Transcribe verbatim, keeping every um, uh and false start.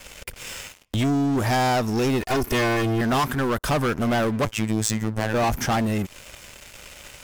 you have laid it out there and you're not going to recover it no matter what you do, so you're better off trying to